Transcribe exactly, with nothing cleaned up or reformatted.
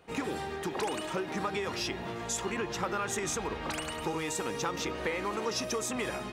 경우 두꺼운 털 귀마개 역시 소리를 차단할 수 있으므로 도로에서는 잠시 빼놓는 것이 좋습니다.